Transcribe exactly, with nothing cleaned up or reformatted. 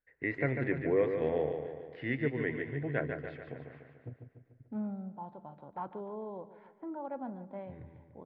일상들이 모여서 길게 보면 이게 행복이 아닐까 싶어. 음, 맞아, 맞아. 나도 생각을 해봤는데, 음, 뭐